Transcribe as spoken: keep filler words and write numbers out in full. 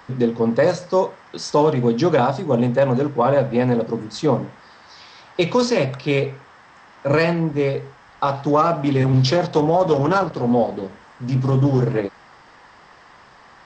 del contesto storico e geografico all'interno del quale avviene la produzione. E cos'è che rende attuabile un certo modo o un altro modo di produrre